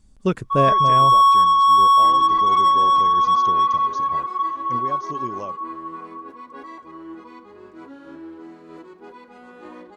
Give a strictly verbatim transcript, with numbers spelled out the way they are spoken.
Look at that now. Tabletop Journeys, we are all devoted role players and storytellers at heart, and we absolutely love